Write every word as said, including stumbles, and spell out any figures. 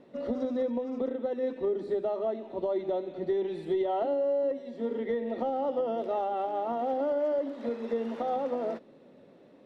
Күніне мың бір бәле көрсе дағай, Құдайдан күдер үзбей ай, жүрген халық ай, жүрген халық.